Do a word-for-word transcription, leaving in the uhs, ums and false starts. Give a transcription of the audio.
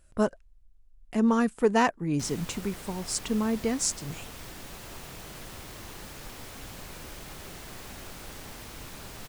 But am I for that reason to be false to my destiny?